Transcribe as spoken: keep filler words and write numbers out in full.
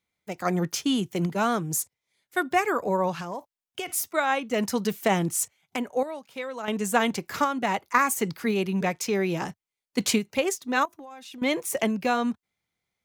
like on your teeth and gums. For better oral health, get Spry Dental Defense, an oral care line designed to combat acid-creating bacteria. The toothpaste, mouthwash, mints, and gum